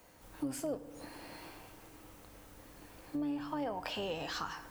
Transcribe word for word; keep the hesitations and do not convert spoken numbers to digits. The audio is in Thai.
รู้สึกไม่ค่อยโอเคค่ะ